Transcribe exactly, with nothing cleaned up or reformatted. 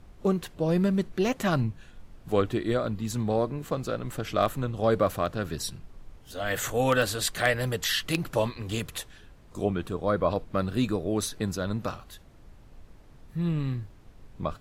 »Und Bäume mit Blättern«, wollte er an diesem Morgen von seinem verschlafenen Räubervater wissen. »Sei froh, dass es keine mit Stinkbomben gibt«, grummelte Räuberhauptmann rigoros in seinen Bart. »Hm«,